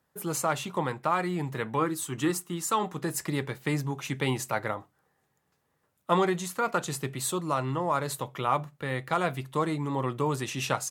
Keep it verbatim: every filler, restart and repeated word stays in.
Puteți lăsa și comentarii, întrebări, sugestii sau îmi puteți scrie pe Facebook și pe Instagram. Am înregistrat acest episod la Noua Resto Club pe Calea Victoriei numărul douăzeci și șase.